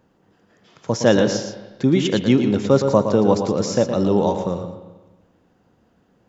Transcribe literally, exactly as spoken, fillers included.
For sellers, to reach a deal in the first quarter was to accept a low offer.